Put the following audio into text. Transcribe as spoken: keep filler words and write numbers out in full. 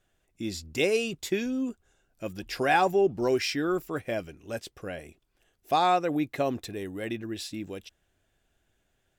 is day two of the travel brochure for heaven. Let's pray. Father, we come today ready to receive what you